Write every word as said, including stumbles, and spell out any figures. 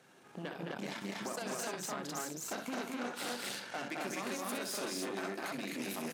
No, no. Yeah, yeah. Well, so, sometimes. sometimes. uh, because I think firstly,